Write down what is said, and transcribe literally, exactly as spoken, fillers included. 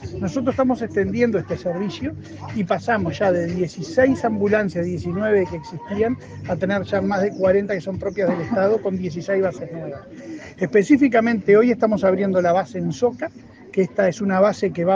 Nosotros estamos extendiendo este servicio y pasamos ya de dieciséis ambulancias, diecinueve que existían, a tener ya más de cuarenta que son propias del Estado, con dieciséis bases nuevas. Específicamente hoy estamos abriendo la base en Soca, que esta es una base que va